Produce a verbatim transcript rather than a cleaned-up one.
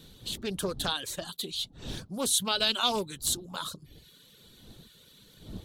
Ich bin total fertig. Muss mal ein Auge zumachen.